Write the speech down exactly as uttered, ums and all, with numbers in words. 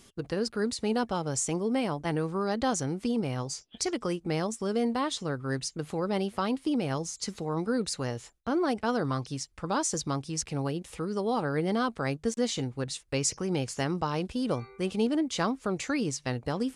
but those groups made up of a single male and over a dozen females. Typically, males live in bachelor groups before many find females to form groups with. Unlike other monkeys, proboscis monkeys can wade through the water in an upright position, which basically makes them bipedal. They can even jump from trees and belly